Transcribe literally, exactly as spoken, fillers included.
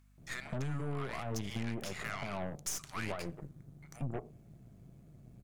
Handle I D account, like,